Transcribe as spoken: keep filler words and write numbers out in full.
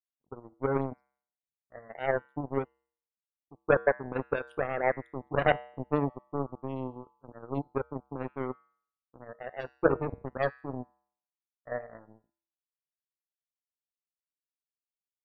the Rays uh, Alex Hubert to step up and make that shot. Obviously, Josh continues to prove to be an elite difference maker. You know, I'd say his production um,